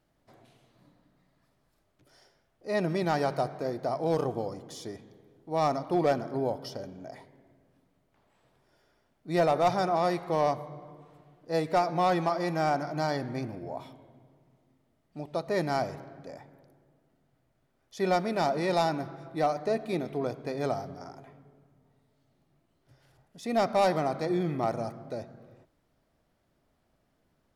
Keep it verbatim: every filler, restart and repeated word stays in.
En minä jätä teitä orvoiksi, vaan tulen luoksenne. Vielä vähän aikaa, eikä maailma enää näe minua, mutta te näette. Sillä minä elän ja tekin tulette elämään. Sinä päivänä te ymmärrätte,